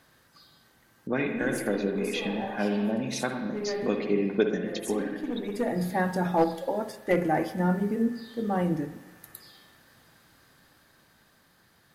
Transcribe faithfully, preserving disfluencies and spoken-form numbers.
White Earth Reservation has many settlements located within its borders. zehn Kilometer entfernter Hauptort der gleichnamigen Gemeinde.